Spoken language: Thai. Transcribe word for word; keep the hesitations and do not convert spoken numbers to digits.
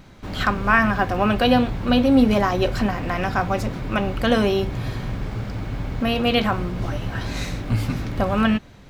ทำบ้างนะคะแต่ว่ามันก็ยังไม่ได้มีเวลาเยอะขนาดนั้นนะคะเพราะมันก็เลยไม่ไม่ได้ทำบ่อยค่ะแต่ว่ามัน